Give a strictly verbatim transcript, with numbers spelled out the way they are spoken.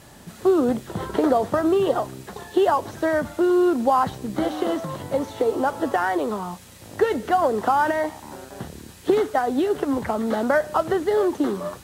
food can go for a meal. He helps serve food, wash the dishes, and straighten up the dining hall. Good going, Connor. Here's how you can become a member of the Zoom team.